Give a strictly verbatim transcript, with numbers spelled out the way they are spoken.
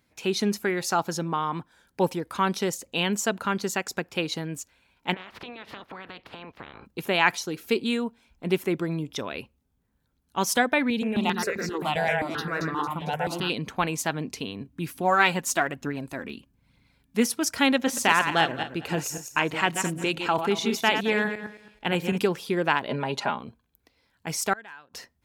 expectations for yourself as a mom, both your conscious and subconscious expectations, and asking yourself where they came from, if they actually fit you, and if they bring you joy. I'll start by reading the next letter I wrote to my mom for Mother's Day in twenty seventeen, before I had started three and thirty. This was kind of a sad letter because I'd had some big health issues that year, and I think you'll hear that in my tone. I start out,